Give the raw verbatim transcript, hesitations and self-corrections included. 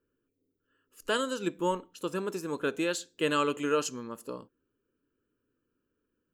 Φτάνοντας λοιπόν στο θέμα της δημοκρατίας και να ολοκληρώσουμε με αυτό.